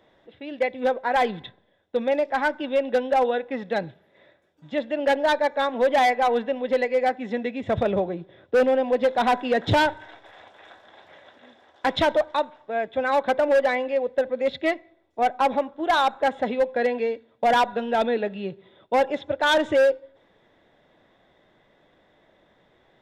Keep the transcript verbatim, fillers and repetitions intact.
feel that you have arrived. तो मैंने कहा कि when Ganga work is done, जिस दिन गंगा का काम हो जाएगा उस दिन मुझे लगेगा कि जिंदगी सफल हो गई। तो उन्होंने मुझे कहा कि अच्छा अच्छा तो अब चुनाव खत्म हो जाएंगे उत्तर प्रदेश के और अब हम पूरा आपका सहयोग करेंगे और आप गंगा में लगिए। और इस प्रकार से